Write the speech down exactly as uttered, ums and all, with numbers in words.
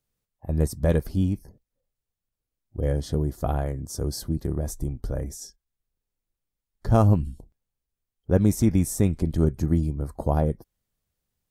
And this bed of heath, where shall we find so sweet a resting place? Come, let me see thee sink into a dream of quiet